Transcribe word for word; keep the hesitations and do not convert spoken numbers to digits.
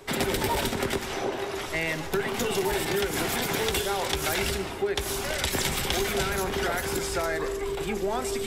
And thirty kills away to do it. Looking to close it out nice and quick. forty-nine on Trax's side. He wants to